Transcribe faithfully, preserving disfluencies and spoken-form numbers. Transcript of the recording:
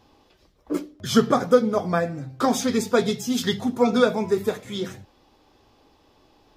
Je pardonne Norman. Quand je fais des spaghettis, je les coupe en deux avant de les faire cuire.